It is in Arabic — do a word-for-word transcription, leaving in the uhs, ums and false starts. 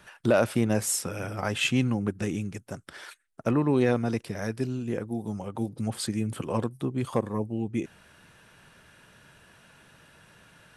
لقى في ناس آه، عايشين ومتضايقين جدا. قالوا له يا ملك يا عادل، يأجوج ومأجوج مفسدين في الأرض، بيخربوا